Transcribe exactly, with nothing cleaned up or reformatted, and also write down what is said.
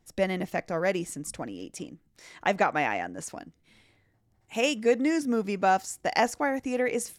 It's been in effect already since twenty eighteen. I've got my eye on this one. Hey, good news, movie buffs. The Esquire Theater is